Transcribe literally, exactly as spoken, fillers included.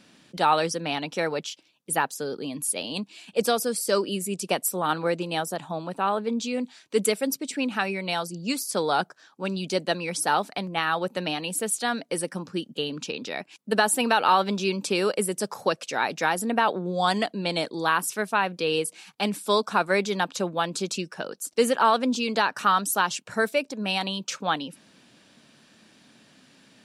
dollars a manicure, which is absolutely insane. It's also so easy to get salon-worthy nails at home with Olive and June. The difference between how your nails used to look when you did them yourself and now with the Mani system is a complete game changer. The best thing about Olive and June too is it's a quick dry. Dries in about one minute, lasts for five days, and full coverage in up to one to two coats. Visit olive and june dot com slash perfect mani twenty.